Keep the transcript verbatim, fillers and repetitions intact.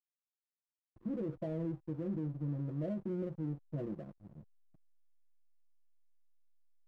Peter finally surrenders when the American Missile is carried out.